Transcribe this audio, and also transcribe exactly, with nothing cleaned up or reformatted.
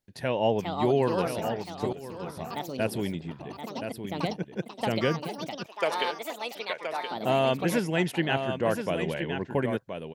Tell all of tell your lessons. All of your lessons. That's what, That's what we need you to do. That's what we need you to do. Sound good? Sounds good. This is Lamestream After Dark, by the way. Um, this is Lamestream After Dark, by the way. We're recording this, by the way.